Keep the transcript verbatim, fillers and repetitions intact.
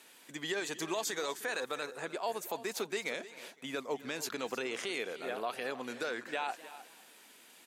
dubieus. En toen las ik het ook verder. Maar dan heb je altijd van dit soort dingen die dan ook mensen kunnen op reageren. Nou, dan lag je helemaal in deuk. Ja.